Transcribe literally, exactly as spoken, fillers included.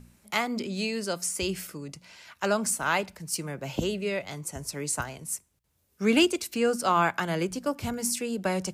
and use of safe food, alongside consumer behavior and sensory science. Related fields are analytical chemistry, biotechnology,